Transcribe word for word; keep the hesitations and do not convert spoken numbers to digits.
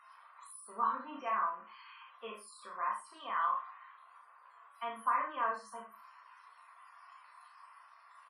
slowed me down. It stressed me out. And finally I was just like,